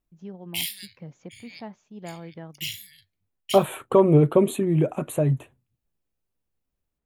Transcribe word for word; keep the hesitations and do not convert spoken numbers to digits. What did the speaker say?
Comédie romantique, c'est plus facile à regarder. Ah, comme, comme celui, le Upside.